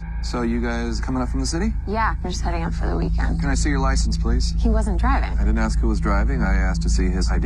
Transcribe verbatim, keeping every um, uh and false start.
So you guys coming up from the city? Yeah, we're just heading up for the weekend. Can I see your license, please? He wasn't driving. I didn't ask who was driving. I asked to see his I D.